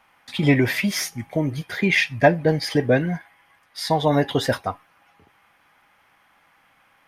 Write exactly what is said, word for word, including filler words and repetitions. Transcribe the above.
On pense qu'il est le fils du comte Dietrich d'Haldensleben, sans en être certain.